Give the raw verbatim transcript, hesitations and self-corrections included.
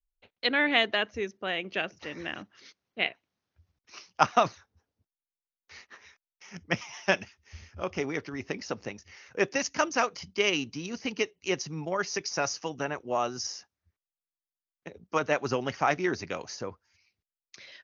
In our head, that's who's playing Justin now. Okay. Um, man. Okay, we have to rethink some things. If this comes out today, do you think it it's more successful than it was? But that was only five years ago. So,